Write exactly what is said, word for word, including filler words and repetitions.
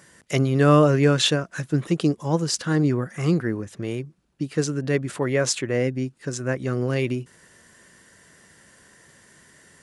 And you know, Alyosha, I've been thinking all this time you were angry with me because of the day before yesterday, because of that young lady.